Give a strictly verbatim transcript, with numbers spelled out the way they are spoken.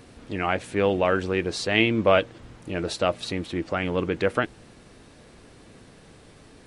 you know, I feel largely the same, but, you know, the stuff seems to be playing a little bit different.